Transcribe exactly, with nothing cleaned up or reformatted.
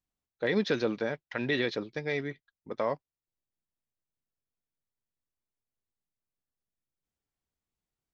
कहीं भी चल चलते हैं, ठंडी जगह चलते हैं कहीं भी। बताओ।